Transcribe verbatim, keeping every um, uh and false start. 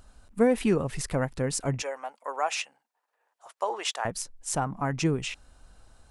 Very few of his characters are German or Russian. Of Polish types, some are Jewish.